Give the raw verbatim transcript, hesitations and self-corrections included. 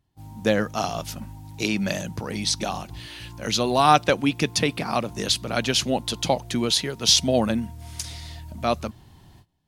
thereof. Amen. Praise God. There's a lot that we could take out of this, but I just want to talk to us here this morning about the